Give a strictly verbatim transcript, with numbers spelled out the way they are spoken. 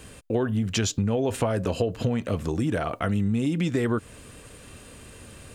or you've just nullified the whole point of the lead out. I mean, maybe they were